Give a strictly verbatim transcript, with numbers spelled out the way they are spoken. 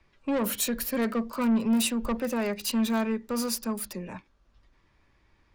Łowczy, którego koń nosił kopyta jak ciężary, pozostał w tyle.